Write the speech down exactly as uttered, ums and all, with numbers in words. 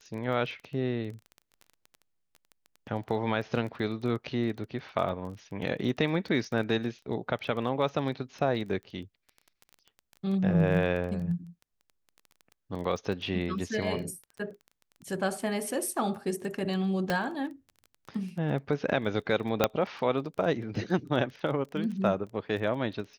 Sim, eu acho que é um povo mais tranquilo do que do que falam, assim. É, e tem muito isso, né? Deles, o capixaba não gosta muito de sair daqui. Uhum, É, sim. não gosta de, Então de se você mudar. você tá sendo exceção, porque você tá querendo mudar, né? É, pois é, mas eu quero mudar pra fora do país, né? Não é pra outro Uhum. estado, porque realmente, assim,